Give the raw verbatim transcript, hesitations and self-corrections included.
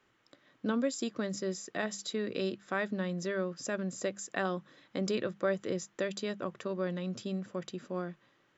Number sequence is S two eight five nine zero seven six L and date of birth is thirtieth October nineteen forty-four.